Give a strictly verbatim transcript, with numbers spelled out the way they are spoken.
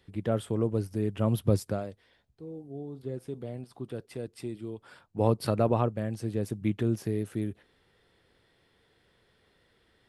Guitar solo बजते, drums बजता है। तो वो जैसे बैंड्स कुछ अच्छे अच्छे जो बहुत सदाबहार बैंड्स है, जैसे बीटल्स है, फिर